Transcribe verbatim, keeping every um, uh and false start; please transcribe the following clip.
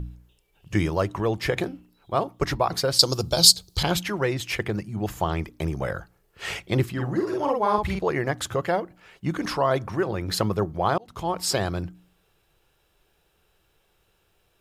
Do you like grilled chicken? Well, ButcherBox has some of the best pasture-raised chicken that you will find anywhere. And if you really want to wow people at your next cookout, you can try grilling some of their wild-caught salmon